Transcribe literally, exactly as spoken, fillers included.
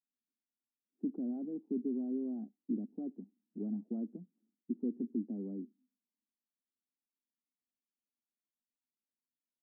Su cadáver fue llevado a Irapuato, Guanajuato, y fue sepultado ahí.